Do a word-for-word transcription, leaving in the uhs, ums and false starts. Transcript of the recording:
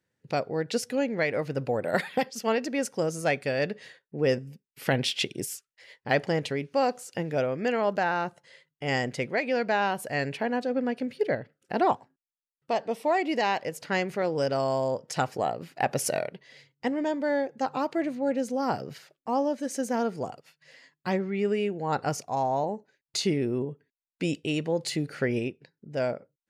but we're just going right over the border. I just wanted to be as close as I could with French cheese. I plan to read books and go to a mineral bath and take regular baths and try not to open my computer at all. But before I do that, it's time for a little tough love episode. And remember, the operative word is love. All of this is out of love. I really want us all to be able to create the